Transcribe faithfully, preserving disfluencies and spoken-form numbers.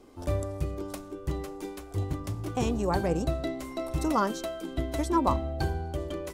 And you are ready to launch your snowball.